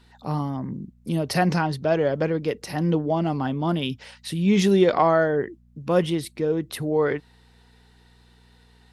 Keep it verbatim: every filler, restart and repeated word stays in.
um, you know, ten times better. I better get ten to one on my money. So usually our budgets go toward